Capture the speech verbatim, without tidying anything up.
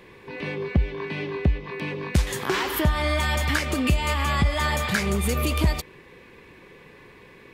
I fly like paper, get high like planes. If you catch